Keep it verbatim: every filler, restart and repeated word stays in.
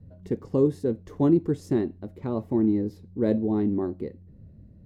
to close of twenty percent of California's red wine market.